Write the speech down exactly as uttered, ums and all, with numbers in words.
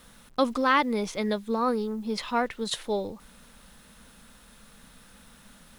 Of gladness and of longing his heart was full.